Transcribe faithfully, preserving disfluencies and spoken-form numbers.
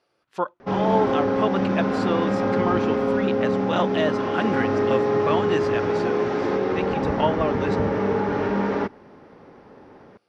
For all our public episodes, commercial-free, as well as hundreds of bonus episodes. Thank you to all our listeners.